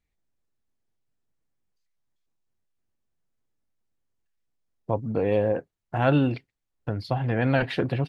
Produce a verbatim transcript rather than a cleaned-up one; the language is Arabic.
طب آه، هل تنصحني بانك ش... انت شفت